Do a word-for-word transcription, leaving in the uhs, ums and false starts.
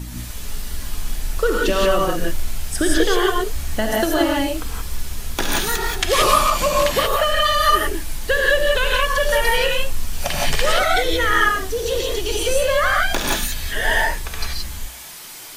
Good job. Switch it on. That's the way. Don't touch it, baby. Did you, did you see that?